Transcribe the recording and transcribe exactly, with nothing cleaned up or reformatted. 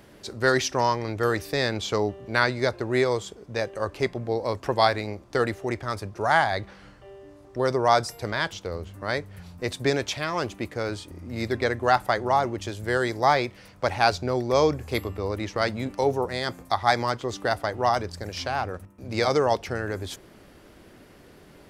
It's very strong and very thin, so now you got the reels that are capable of providing thirty, forty pounds of drag. Where are the rods to match those, right? It's been a challenge because you either get a graphite rod, which is very light, but has no load capabilities, right? You overamp a high modulus graphite rod, it's gonna shatter. The other alternative is